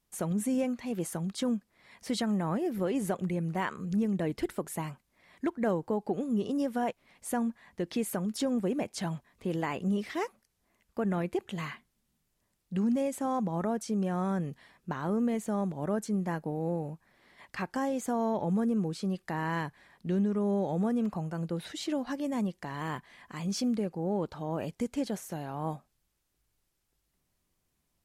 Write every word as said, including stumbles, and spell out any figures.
sống riêng thay vì sống chung. Soo-jung nói với giọng điềm đạm nhưng đầy thuyết phục rằng lúc đầu cô cũng nghĩ như vậy, xong từ khi sống chung với mẹ chồng thì lại nghĩ khác. Cô nói tiếp là 눈에서 멀어지면 마음에서 멀어진다고. 가까이서 어머님 모시니까 눈으로 어머님 건강도 수시로 확인하니까 안심되고 더 애틋해졌어요.